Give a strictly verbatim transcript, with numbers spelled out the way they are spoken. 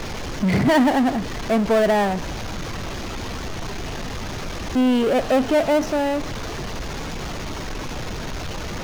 Empoderada. Y es que eso es